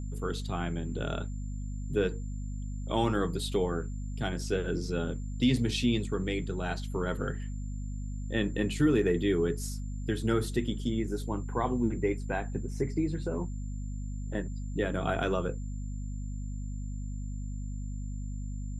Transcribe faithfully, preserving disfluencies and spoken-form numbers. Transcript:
the first time, and uh, the owner of the store kind of says, uh, these machines were made to last forever. And and truly they do. It's there's no sticky keys. This one probably dates back to the sixties or so. And yeah, no, I, I love it.